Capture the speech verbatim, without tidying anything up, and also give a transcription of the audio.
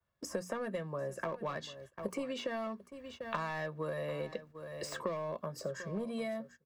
So some of them was I would watch a T V show, I would scroll on social media,